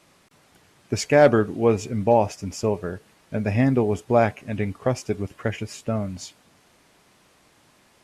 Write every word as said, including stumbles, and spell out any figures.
The scabbard was embossed in silver, and the handle was black and encrusted with precious stones.